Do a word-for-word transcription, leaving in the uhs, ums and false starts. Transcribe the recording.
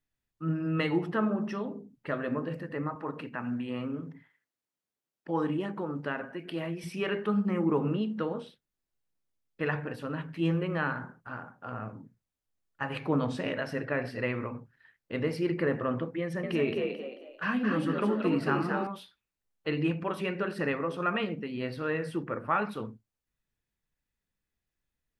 Me gusta mucho que hablemos de este tema porque también podría contarte que hay ciertos neuromitos que las personas tienden a, a, a- a desconocer acerca del cerebro. Es decir, que de pronto piensan que, ay, nosotros utilizamos el diez por ciento del cerebro solamente y eso es súper falso.